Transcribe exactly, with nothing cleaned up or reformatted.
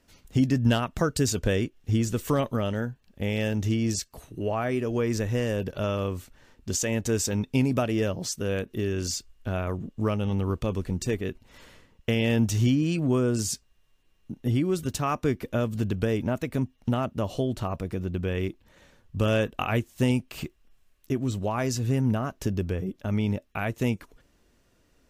He did not participate. He's the front runner, and he's quite a ways ahead of DeSantis and anybody else that is uh, running on the Republican ticket. And he was he was the topic of the debate, not the not the whole topic of the debate, but I think it was wise of him not to debate. I mean, I think